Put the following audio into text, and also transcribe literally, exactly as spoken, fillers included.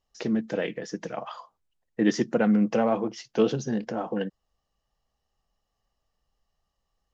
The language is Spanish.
que me traiga ese trabajo. Es decir, para mí un trabajo exitoso es en el trabajo en el